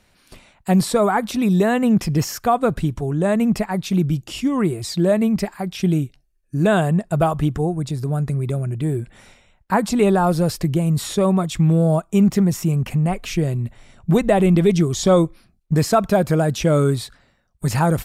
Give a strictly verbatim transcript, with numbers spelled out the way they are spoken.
And so actually learning to discover people, learning to actually be curious, learning to actually learn about people, which is the one thing we don't want to do, actually allows us to gain so much more intimacy and connection with that individual. So the subtitle I chose was How to